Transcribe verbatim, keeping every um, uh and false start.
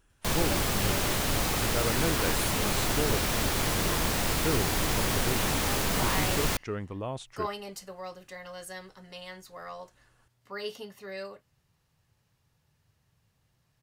Full. There are no deaths in the smaller community, filled with division. During the last trip. Going into the world of journalism, a man's world, breaking through